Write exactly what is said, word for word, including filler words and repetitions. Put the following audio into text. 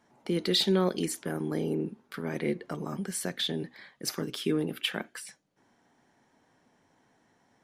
The additional eastbound lane provided along this section is for the queuing of trucks.